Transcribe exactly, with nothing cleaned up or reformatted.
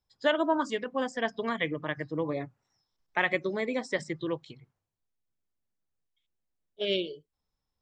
Entonces, algo vamos a hacer, yo te puedo hacer hasta un arreglo para que tú lo veas, para que tú me digas si así tú lo quieres. Eh,